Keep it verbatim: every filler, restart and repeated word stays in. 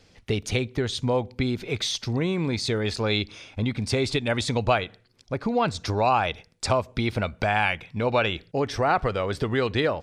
They take their smoked beef extremely seriously, and you can taste it in every single bite. Like, who wants dried, tough beef in a bag? Nobody. Old Trapper, though, is the real deal.